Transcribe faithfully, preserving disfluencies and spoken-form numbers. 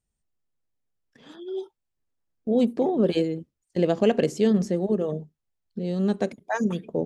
Uy, pobre, se le bajó la presión, seguro. Le dio un ataque de pánico.